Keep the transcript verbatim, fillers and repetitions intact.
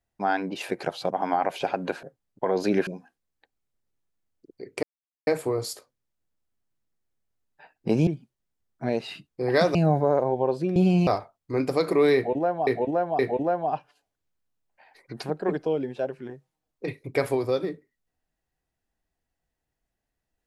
ما عنديش فكرة بصراحة، ما اعرفش حد في برازيلي فيهم. كافو يا اسطى. يا دي ماشي. يا جدع هو هو برازيلي. ما انت فاكره ايه؟ والله ما والله ما والله ما اعرف. كنت فاكره ايطالي مش عارف ليه. كافو ايطالي.